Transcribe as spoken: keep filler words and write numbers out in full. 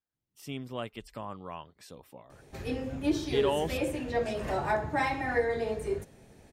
seems like it's gone wrong so far. In issues also, facing Jamaica are primarily related